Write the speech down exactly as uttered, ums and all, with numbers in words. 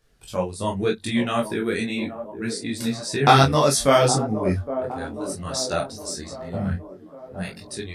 patrol was on. Do you know if there were any rescues necessary? Uh, not as far as I'm aware. Okay, well, that's a nice start to the season anyway. Mate, continue.